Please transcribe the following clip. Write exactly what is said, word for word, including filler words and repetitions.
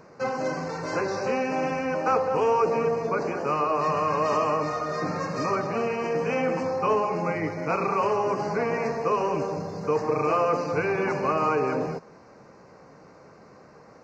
Защита ходит по пятам, но видим, что мы хороший тон, что прошиваем.